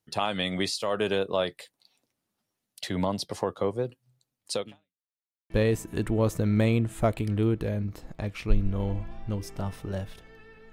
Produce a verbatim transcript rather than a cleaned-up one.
timing. We started it like two months before COVID. So base, it was the main fucking loot and actually no no stuff left.